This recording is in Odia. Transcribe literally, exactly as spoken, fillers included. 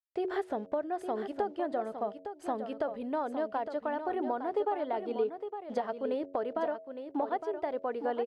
ତିଭା ସମ୍ପୂର୍ଣ୍ଣ ସଙ୍ଗୀତଜ୍ଞ ଜଣକ ସଙ୍ଗୀତ ଭିନ୍ନ ଅନ୍ୟ କାର୍ଯ୍ୟକଳାପରେ ମନ ଦେବାରେ ଲାଗିଲେ, ଯାହାକୁ ନେଇ ପରିବାର ମହାଚିନ୍ତାରେ ପଡ଼ିଗଲେ।